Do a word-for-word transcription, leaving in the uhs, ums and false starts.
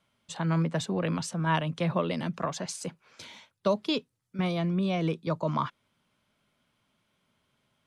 hän on mitä suurimmassa määrin kehollinen prosessi. Toki meidän mieli joko